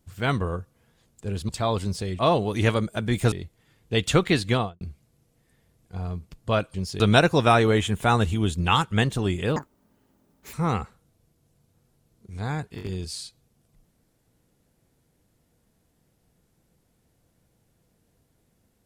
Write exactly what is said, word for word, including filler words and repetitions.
November that his intelligence agent, oh, well, you have a, because they took his gun, uh, but the medical evaluation found that he was not mentally ill. Huh. That is...